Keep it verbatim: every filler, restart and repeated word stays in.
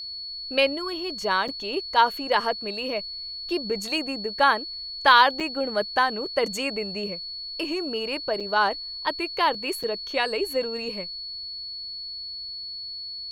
ਮੈਨੂੰ ਇਹ ਜਾਣ ਕੇ ਕਾਫ਼ੀ ਰਾਹਤ ਮਿਲੀ ਹੈ ਕੀ ਬਿਜਲੀ ਦੀ ਦੁਕਾਨ ਤਾਰ ਦੀ ਗੁਣਵੱਤਾ ਨੂੰ ਤਰਜੀਹ ਦਿੰਦੀ ਹੈ। ਇਹ ਮੇਰੇ ਪਰਿਵਾਰ ਅਤੇ ਘਰ ਦੀ ਸੁਰੱਖਿਆ ਲਈ ਜ਼ਰੂਰੀ ਹੈ।